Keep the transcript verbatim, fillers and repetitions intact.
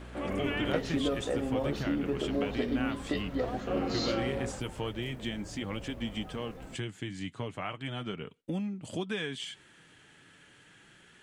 قدرتش استفاده کرده باشه برای نفی برای استفاده جنسی، حالا چه دیجیتال چه فیزیکال فرقی نداره، اون خودش